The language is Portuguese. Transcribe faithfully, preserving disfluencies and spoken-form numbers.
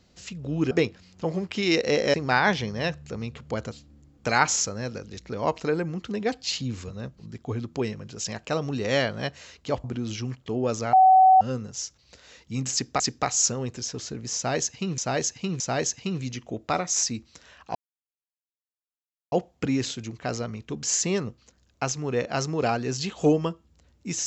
figura. Bem, então como que essa imagem, né, também que o poeta traça, né, de Cleópatra, ela é muito negativa, né, no decorrer do poema. Diz assim, aquela mulher, né, que Óbrios juntou às humanas e em dissipação entre seus serviçais, reinçais, reinçais, reivindicou para si, ao preço de um casamento obsceno, as, as muralhas de Roma